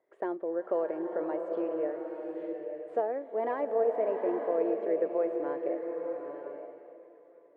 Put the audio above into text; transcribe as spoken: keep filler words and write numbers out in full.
Sample recording from my studio. So, when I voice anything for you through the voice market,